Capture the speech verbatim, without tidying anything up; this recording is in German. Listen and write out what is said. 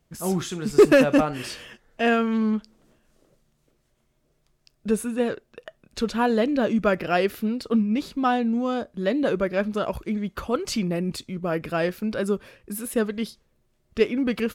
Oh, stimmt, das ist ein Verband. ähm, das ist ja total länderübergreifend und nicht mal nur länderübergreifend, sondern auch irgendwie kontinentübergreifend. Also es ist ja wirklich der Inbegriff